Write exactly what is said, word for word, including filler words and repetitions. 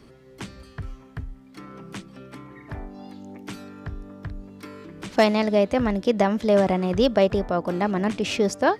ఫైనల్గా అయితే మనకి దమ్ ఫ్లేవర్ అనేది బయటికి పోకుండా మనం టిష్యూస్తో